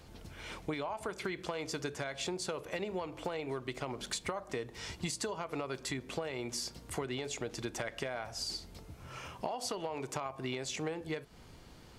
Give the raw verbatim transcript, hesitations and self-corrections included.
We offer three planes of detection, so if any one plane were to become obstructed, you still have another two planes for the instrument to detect gas. Also along the top of the instrument, you have